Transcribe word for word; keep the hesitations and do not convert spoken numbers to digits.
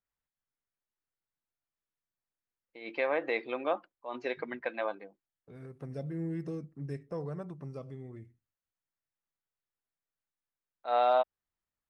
ठीक है भाई, देख लूंगा। कौन सी रिकमेंड करने वाले हो? अ, पंजाबी मूवी तो देखता होगा ना तू, पंजाबी मूवी?